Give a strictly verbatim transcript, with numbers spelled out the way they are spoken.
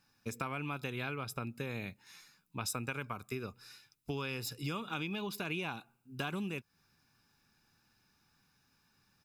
estaba el material bastante, bastante repartido. Pues yo, a mí me gustaría dar un detalle